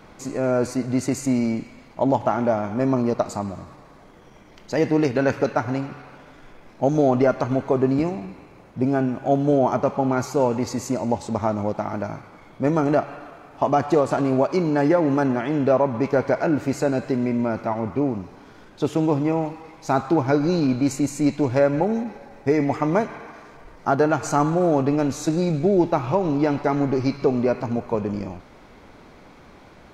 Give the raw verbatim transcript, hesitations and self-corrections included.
di sisi Allah Ta'ala memang dia tak sama. Saya tulis dalam kertas ni, umur di atas muka dunia dengan umur ataupun masa di sisi Allah Subhanahu Wa Ta'ala. Memang tak? Hak baca saat ni, wa inna yawman 'inda rabbika ka alfi sanatin mimma ta'udun. Sesungguhnya satu hari di sisi Tuhanmu, hei Muhammad, adalah sama dengan seribu tahun yang kamu duk hitung di atas muka dunia.